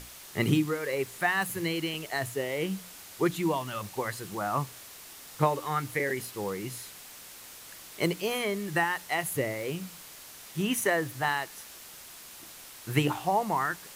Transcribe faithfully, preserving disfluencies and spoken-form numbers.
And he wrote a fascinating essay, which you all know, of course, as well, called On Fairy Stories. And in that essay, he says that the hallmark